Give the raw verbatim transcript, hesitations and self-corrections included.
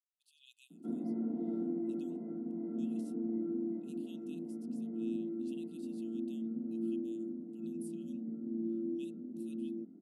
Et donc, Boris a écrit un texte qui s'appelait J'irai classer sur votre homme, écrit par Jonan Sullivan, mais traduit